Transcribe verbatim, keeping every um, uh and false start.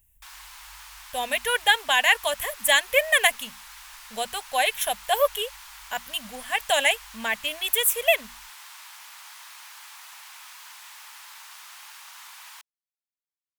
টমেটোর দাম বাড়ার কথা জানতেন না নাকি? গত কয়েক সপ্তাহ কি আপনি গুহার তলায় মাটির নিচে ছিলেন?